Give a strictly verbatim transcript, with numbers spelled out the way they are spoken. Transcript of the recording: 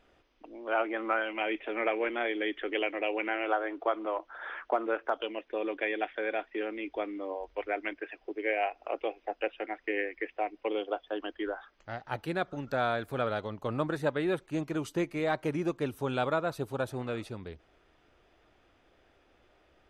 Alguien me, me ha dicho enhorabuena y le he dicho que la enhorabuena me la den cuando cuando destapemos todo lo que hay en la federación y cuando pues realmente se juzgue a, a todas esas personas que, que están, por desgracia, ahí metidas. ¿A, a quién apunta el Fuenlabrada? Con, con nombres y apellidos, ¿quién cree usted que ha querido que el Fuenlabrada se fuera a Segunda División B?